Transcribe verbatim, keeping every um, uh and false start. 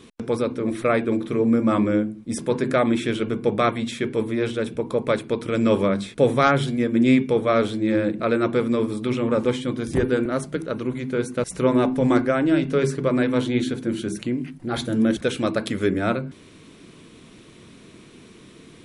Poza tą frajdą, którą my mamy i spotykamy się, żeby pobawić się, powyjeżdżać, pokopać, potrenować. Poważnie, mniej poważnie, ale na pewno z dużą radością to jest jeden aspekt, a drugi to jest ta strona pomagania i to jest chyba najważniejsze w tym wszystkim. Nasz ten mecz też ma taki wymiar.